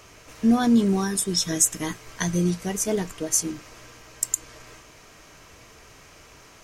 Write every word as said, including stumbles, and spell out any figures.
No animó a su hijastra a dedicarse a la actuación.